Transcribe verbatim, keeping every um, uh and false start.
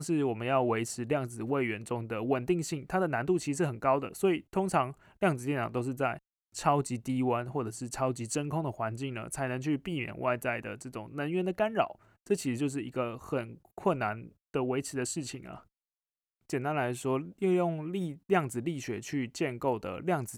是我们要维持量子位元中的稳定性，它的难度其实很高的，所以通常量子电脑都是在超级低温或者是超级真空的环境呢，才能去避免外在的这种能源的干扰。这其实就是一个很困难的维持的事情啊。简单来说，利用力量子力学去建构的量子